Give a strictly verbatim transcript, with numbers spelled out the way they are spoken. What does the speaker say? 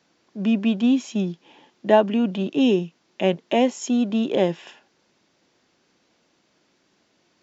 B B D C W D A and S C D F